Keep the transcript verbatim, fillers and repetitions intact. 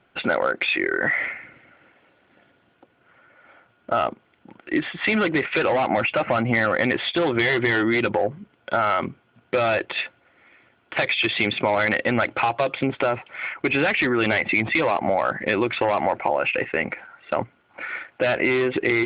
networks here. Um, it seems like they fit a lot more stuff on here, and it's still very, very readable. Um, but text just seems smaller, and, and like pop-ups and stuff, which is actually really nice. You can see a lot more. It looks a lot more polished, I think. So that is a